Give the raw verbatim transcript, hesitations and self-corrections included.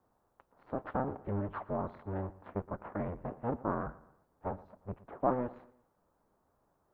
Such an image was meant to portray the emperor as victorious